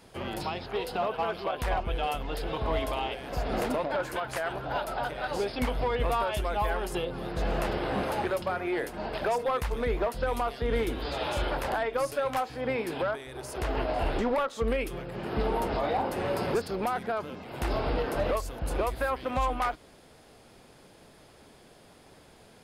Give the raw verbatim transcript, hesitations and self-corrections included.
MySpace dot com slash Papadon. Listen before you buy. Don't touch my camera. Listen before you Don't buy. It's not camera. worth it. Get up out of here. Go work for me. Go sell my C Ds. Hey, go sell my C Ds, bro. You work for me. This is my company. Go, go sell some more of my